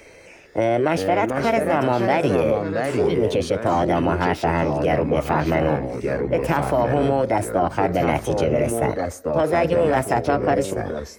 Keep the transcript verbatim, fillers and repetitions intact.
مشورت کار زمانبریه. طول میکشه تا آدم ها حرف همدیگر رو بفهمن و به تفاهم و دست آخر به نتیجه برسن. تازه اگه اون وسط ها کارشون